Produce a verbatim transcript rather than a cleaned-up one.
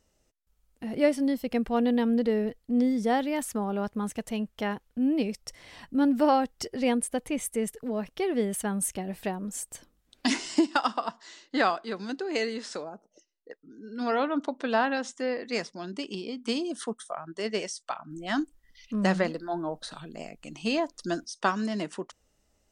Jag är så nyfiken på, nu nämner du nya resmål och att man ska tänka nytt. Men vart rent statistiskt åker vi svenskar främst? ja, ja jo, men då är det ju så att några av de populäraste resmålen det är, det är fortfarande det är Spanien. Mm. Där väldigt många också har lägenhet. Men Spanien är fortfarande